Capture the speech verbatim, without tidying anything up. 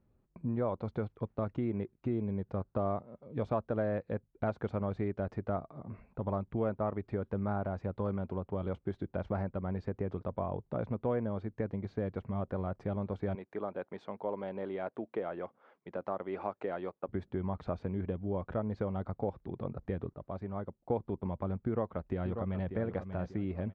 Joo, tuosta jos ottaa kiinni, kiinni niin tota, jos ajattelee, että äsken sanoi siitä, että sitä tavallaan tuen tarvitsijoiden määrää siellä toimeentulotuella, jos pystyttäisiin vähentämään, niin se tietyllä tapaa auttaisi. No toinen on sitten tietenkin se, että jos me ajatellaan, että siellä on tosiaan niitä tilanteita, missä on kolmea neljää tukea jo, mitä tarvii hakea, jotta pystyy maksaa sen yhden vuokran, niin se on aika kohtuutonta tietyllä tapaa. Siinä on aika kohtuuttoman paljon byrokratiaa, joka menee pelkästään siihen,